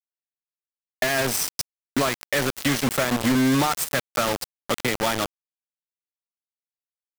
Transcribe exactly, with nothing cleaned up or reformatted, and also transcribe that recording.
as like as a Fusion fan, you must have felt, okay, why not